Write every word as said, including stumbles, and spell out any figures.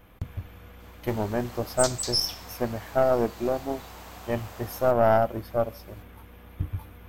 que momentos antes semejaba de plano, empezaba a rizarse.